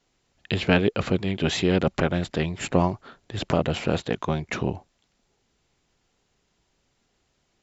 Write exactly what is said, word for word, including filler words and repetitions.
it's very affirming to see the parents staying strong despite the stress they're going through